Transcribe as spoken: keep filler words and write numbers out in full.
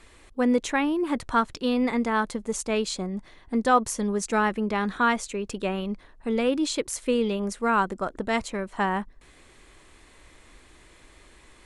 When the train had puffed in and out of the station, and Dobson was driving down High Street again, her ladyship's feelings rather got the better of her.